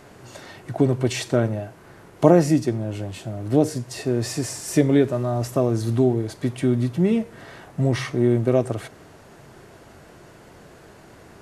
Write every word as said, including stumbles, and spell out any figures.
иконопочитания. Поразительная женщина. В двадцать семь лет она осталась вдовой с пятью детьми. Муж ее император